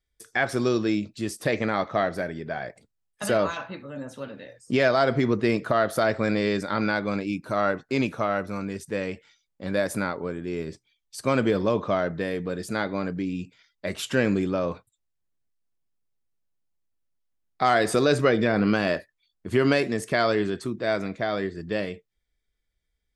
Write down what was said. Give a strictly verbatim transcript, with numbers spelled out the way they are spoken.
absolutely just taking all carbs out of your diet. I so, think a lot of people think that's what it is. Yeah, a lot of people think carb cycling is, I'm not going to eat carbs, any carbs on this day, and that's not what it is. It's going to be a low carb day, but it's not going to be extremely low. All right, so let's break down the math. If your maintenance calories are two thousand calories a day,